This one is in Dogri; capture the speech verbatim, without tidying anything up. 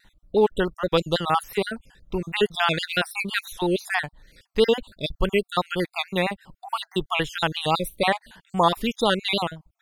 होटल प्रबंधन आस्ते तुंदे जाने असेंगी अफसोस है ते अपने कमरे कन्नै होई दी परेशानी आस्ते माफी चाहने आं।